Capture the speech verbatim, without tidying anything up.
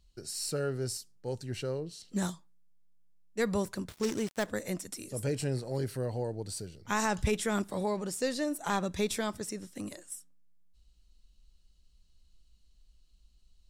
service both your shows? No. They're both completely separate entities. So Patreon is only for Horrible Decisions. I have Patreon for Horrible Decisions. I have a Patreon for See the Thing Is.